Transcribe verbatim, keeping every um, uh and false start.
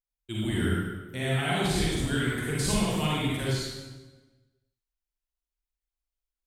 weird. And I always say it's weird. It's somewhat funny because